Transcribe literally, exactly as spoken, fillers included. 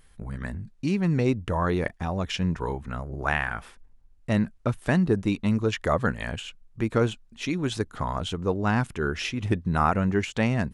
women even made Darya Alexandrovna laugh and offended the English governess because she was the cause of the laughter she did not understand.